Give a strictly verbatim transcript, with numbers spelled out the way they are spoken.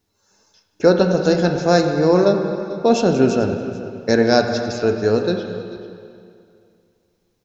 Και όταν θα τα είχαν φάγει όλα, πόσα ζούσαν, εργάτες και στρατιώτες?